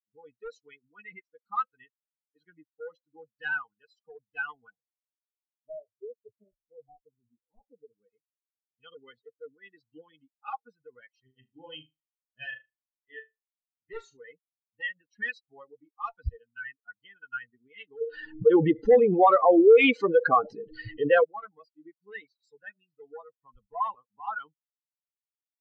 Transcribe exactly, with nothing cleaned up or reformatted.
going this way, when it hits the continent, it's going to be forced to go down. This is called downwind. Now, if the transport happens in the opposite way, in other words, if the wind is blowing the opposite direction, it's blowing uh, it this way, then the transport will be opposite, and nine, again at a ninety degree angle, but it will be pulling water away from the continent, and that water must be replaced. So that means the water from the bottom